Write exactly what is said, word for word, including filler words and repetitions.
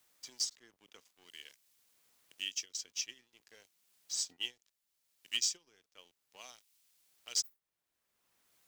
Рождественская бутафория. Вечер сочельника, снег, веселая толпа.